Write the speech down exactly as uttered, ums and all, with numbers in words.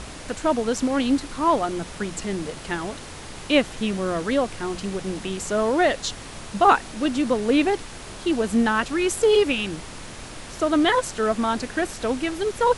the trouble this morning to call on the pretended Count. If he were a real Count, he wouldn't be so rich. But, would you believe it? He was not receiving. So the master of Monte Cristo gives himself